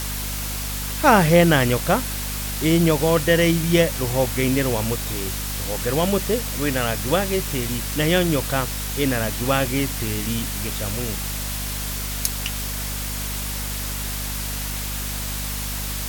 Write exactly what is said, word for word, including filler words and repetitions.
Ha hena nyoka inyogondereirie ruhonge-ini rwa muti. Ruhonge rwa muti rwina rangi wa gitiri na yo nyoka ina rangi wa gitiri gicamu.